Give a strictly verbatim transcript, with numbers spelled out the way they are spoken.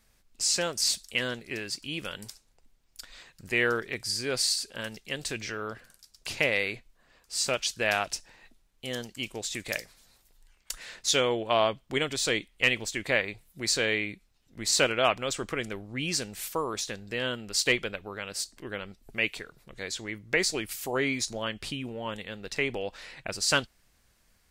since n is even, there exists an integer k such that n equals two k. So uh, we don't just say n equals two k, we say we set it up. Notice we're putting the reason first and then the statement that we're going to we're going to make here. Okay, so we've basically phrased line P one in the table as a sentence.